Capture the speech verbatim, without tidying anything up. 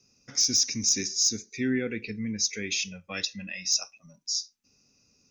The praxis consists of periodic administration of vitamin A supplements.